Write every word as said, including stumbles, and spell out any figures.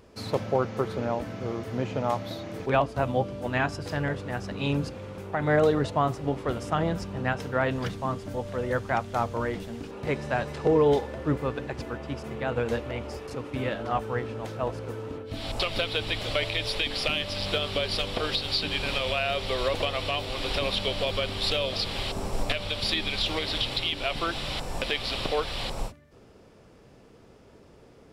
support personnel or mission ops. We also have multiple NASA centers, NASA Ames, primarily responsible for the science, and NASA Dryden responsible for the aircraft operations. It takes that total group of expertise together that makes SOFIA an operational telescope. Sometimes I think that my kids think science is done by some person sitting in a lab or up on a mountain with a telescope all by themselves. Having them see that it's really such a team effort, I think is important.